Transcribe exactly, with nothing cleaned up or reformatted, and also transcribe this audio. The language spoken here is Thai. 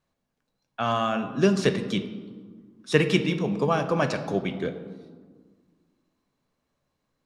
อ่า เรื่องเศรษฐกิจ เศรษฐกิจนี้ผมก็ว่า ก็มาจากโควิดด้วย